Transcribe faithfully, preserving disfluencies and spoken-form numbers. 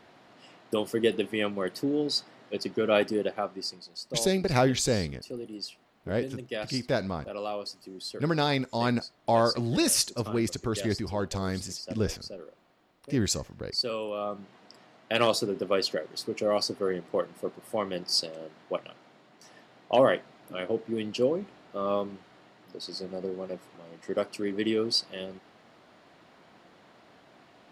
Don't forget the VMware tools. It's a good idea to have these things installed. You're saying, but how you're saying it. Utilities, right? So keep that in mind. That allow us to do certain Number nine on our list of ways to persevere through hard times is listen. Give yourself a break. So, um, and also the device drivers, which are also very important for performance and whatnot. All right. I hope you enjoyed. Um, this is another one of my introductory videos, and